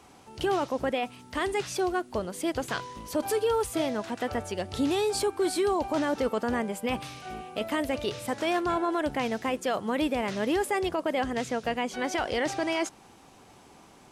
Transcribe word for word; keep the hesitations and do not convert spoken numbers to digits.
今日はここで神崎小学校の生徒さん、卒業生の方たちが記念植樹を行うということなんですね。え神崎里山を守る会の会長、森寺則夫さんにここでお話をお伺いしましょう。よろしくお願いします。